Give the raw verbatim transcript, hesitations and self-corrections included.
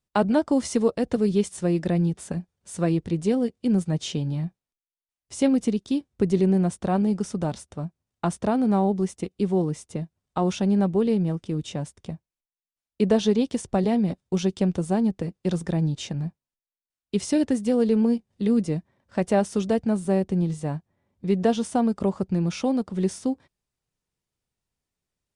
Однако у всего этого есть свои границы, свои пределы и назначения. Все материки поделены на страны и государства, а страны на области и волости, а уж они на более мелкие участки. И даже реки с полями уже кем-то заняты и разграничены. И все это сделали мы, люди, хотя осуждать нас за это нельзя, ведь даже самый крохотный мышонок в лесу